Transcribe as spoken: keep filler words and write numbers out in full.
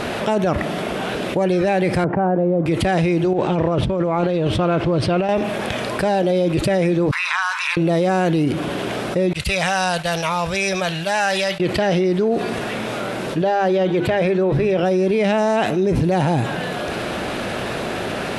قدر، ولذلك كان يجتهد الرسول عليه الصلاة والسلام كان يجتهد في هذه الليالي اجتهادا عظيما لا يجتهد لا يجتهد في غيرها مثلها.